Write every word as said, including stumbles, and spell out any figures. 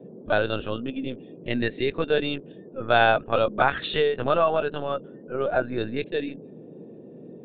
برای دانش آموز میگیریم، هندسه یک رو داریم و حالا بخش احتمال آمار احتمال رو از ریاضی یک داریم.